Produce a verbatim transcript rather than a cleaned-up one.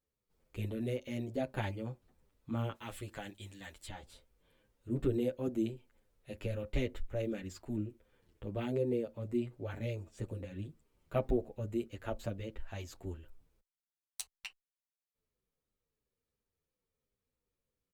kendo ne en jakanyo ma African Inland Church. Ruto ne odhi e Kerotet Primary School to bang'e ne odhi Wareng Secondary kapok odhi e Kapsabet High School.